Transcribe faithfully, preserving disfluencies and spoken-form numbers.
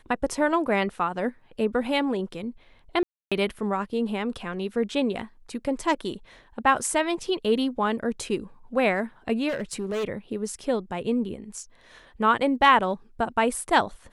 My paternal grandfather, Abraham Lincoln, emigrated from Rockingham County, Virginia, to Kentucky about seventeen eighty-one or two, where, a year or two later, he was killed by Indians, not in battle, but by stealth,